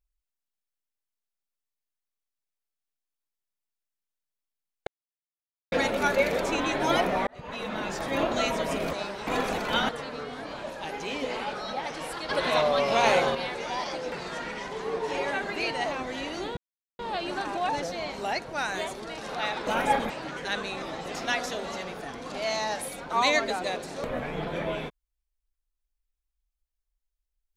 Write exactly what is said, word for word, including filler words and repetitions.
T V One, me and my Trailblazers and music on T V One. I did. Yeah, I just skipped it because I wanted right. to. Rita, how are you? Oh, you look gorgeous. Likewise. Yes, I mean, the Tonight Show with Jimmy Fallon. Yes. America's got to.